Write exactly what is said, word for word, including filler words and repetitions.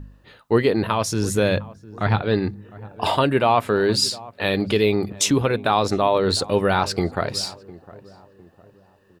We're getting houses that are having a hundred offers and getting two hundred thousand dollars over asking price.